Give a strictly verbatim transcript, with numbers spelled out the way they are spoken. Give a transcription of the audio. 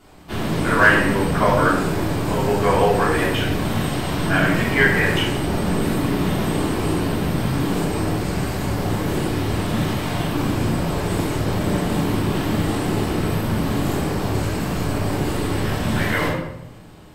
The rain will cover, will go over the engine, and you can hear the engine.